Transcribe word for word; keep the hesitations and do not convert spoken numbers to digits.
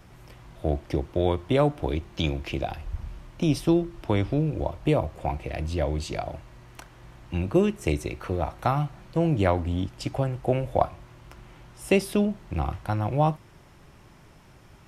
互局部的表皮张起来，致使皮肤外表看起来柔柔。毋过，侪侪科学家拢怀疑即款讲法。色素若敢若我